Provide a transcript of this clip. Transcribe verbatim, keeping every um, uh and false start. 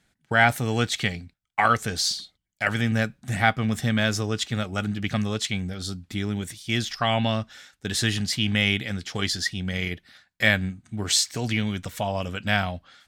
Wrath of the Lich King, Arthas, everything that happened with him as the Lich King that led him to become the Lich King, that was dealing with his trauma, the decisions he made, and the choices he made. And we're still dealing with the fallout of it now.